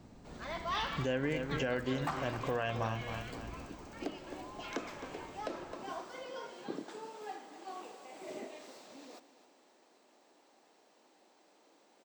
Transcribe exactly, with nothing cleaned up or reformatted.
Derek, Jardine, and Coraima.